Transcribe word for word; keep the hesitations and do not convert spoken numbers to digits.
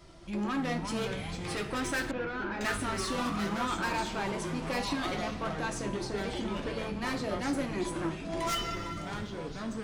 du monde entier se consacreront à l'ascension du mont Arafat. L'explication et l'importance de ce rythme de pèlerinage dans un instant.